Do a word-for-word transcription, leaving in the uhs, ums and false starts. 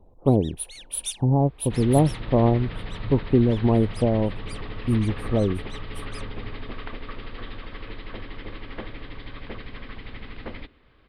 place. I have for the last time thinking of myself in the place.